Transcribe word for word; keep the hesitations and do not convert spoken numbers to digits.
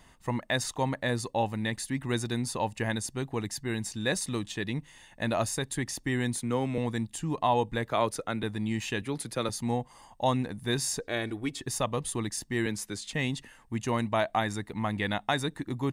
From Eskom, as of next week, residents of Johannesburg will experience less load shedding and are set to experience no more than two-hour blackouts under the new schedule. To tell us more on this and which suburbs will experience this change, we're joined by Isaac Mangena. Isaac, good